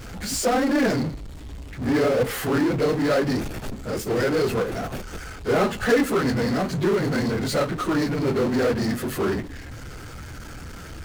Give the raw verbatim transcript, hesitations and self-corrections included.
sign in via a free Adobe I D. That's the way it is right now. They don't have to pay for anything, not to do anything. They just have to create an Adobe I D for free.